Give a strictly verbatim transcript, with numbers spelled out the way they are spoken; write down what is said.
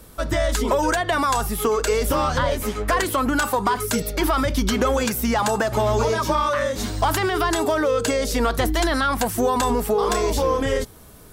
Oh, red them was so easy. So easy. Carry some do not for back seat. If I make it, you don't wait, you see, I'm over call. What's in my van location or testing an arm for four more formation.